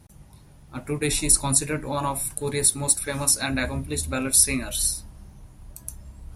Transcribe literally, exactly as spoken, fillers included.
Today she is considered one of Korea's most famous and accomplished ballad singers.